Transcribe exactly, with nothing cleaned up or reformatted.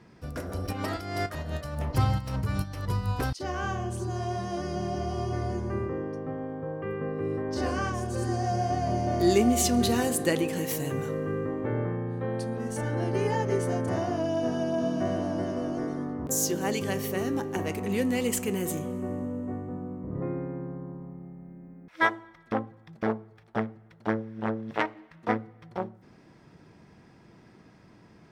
L'émission jazz d'Aligre F M. Tous les samedis à dix-sept heures. Sur Aligre F M avec Lionel Eskenazi.